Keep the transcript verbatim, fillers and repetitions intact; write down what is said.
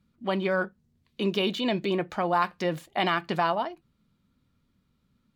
when you're engaging and being a proactive and active ally?